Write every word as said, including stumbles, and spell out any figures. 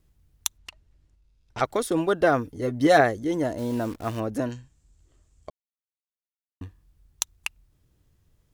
Akosombo dam ya bia yenya enam ahoden.